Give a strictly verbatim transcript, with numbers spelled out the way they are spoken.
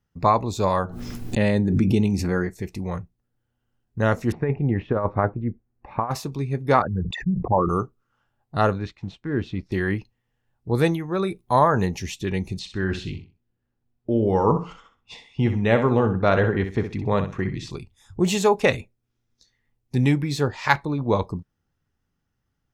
Bob Lazar, and the beginnings of Area fifty-one. Now, if you're thinking to yourself, how could you possibly have gotten a two-parter out of this conspiracy theory? Well, then you really aren't interested in conspiracy. Or you've never learned about Area fifty-one previously, which is okay. The newbies are happily welcome.